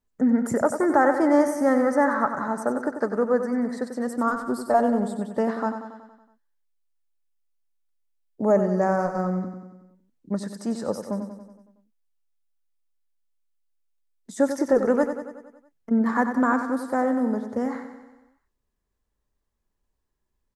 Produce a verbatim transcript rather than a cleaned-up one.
انت اصلا تعرفي ناس يعني مثلا ح- حصل لك التجربة دي انك شفتي ناس معاها فلوس فعلا ومش مرتاحة، ولا ما شفتيش اصلا؟ شفتي تجربة ان حد معاه فلوس فعلا ومرتاح؟